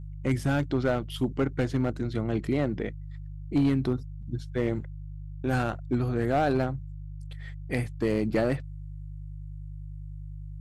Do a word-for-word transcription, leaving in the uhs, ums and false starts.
Exacto, o sea, súper pésima atención al cliente. Y entonces, este, la, los de Gala, este, ya después